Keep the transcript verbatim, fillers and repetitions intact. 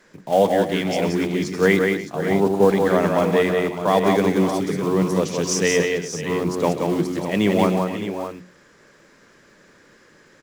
all of your games in a week is great. Uh, we're recording here on a Monday. We're probably going to lose to the Bruins. Let's just say it. The Bruins don't lose to anyone.